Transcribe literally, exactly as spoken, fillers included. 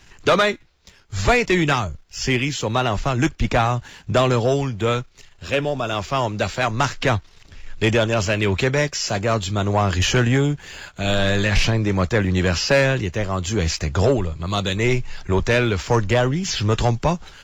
Demain, vingt et une heures, série sur Malenfant, Luc Picard, dans le rôle de Raymond Malenfant, homme d'affaires marquant. Les dernières années au Québec, saga du manoir Richelieu, euh, la chaîne des motels Universel, il était rendu, hey, c'était gros, là. À un moment donné, l'hôtel Fort Garry, si je me trompe pas,